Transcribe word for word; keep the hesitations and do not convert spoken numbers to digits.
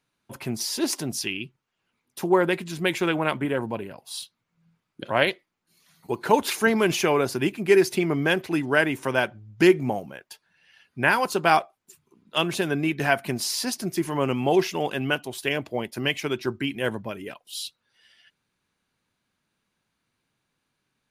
of consistency to where they could just make sure they went out and beat everybody else, yeah. right? Well, Coach Freeman showed us that he can get his team mentally ready for that big moment. Now it's about understanding the need to have consistency from an emotional and mental standpoint to make sure that you're beating everybody else.